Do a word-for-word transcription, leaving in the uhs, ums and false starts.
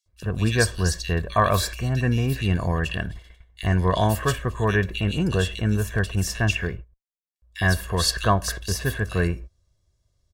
that we just listed are of Scandinavian origin and were all first recorded in English in the thirteenth century. As for skulk specifically,